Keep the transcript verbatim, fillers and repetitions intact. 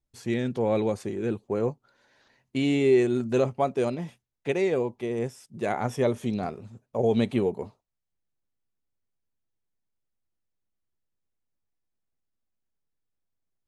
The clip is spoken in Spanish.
ciento o algo así del juego. Y el de los panteones creo que es ya hacia el final, o me equivoco.